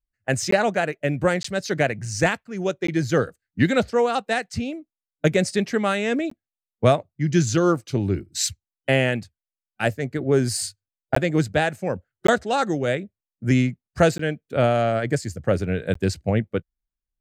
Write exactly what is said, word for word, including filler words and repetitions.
And Seattle got it, and Brian Schmetzer got exactly what they deserved. You're going to throw out that team against Inter Miami? Well, you deserve to lose. And I think it was, I think it was bad form. Garth Lagerwey, the president, uh, I guess he's the president at this point, but